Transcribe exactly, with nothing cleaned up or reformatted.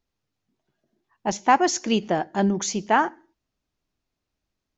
Estava escrita en occità.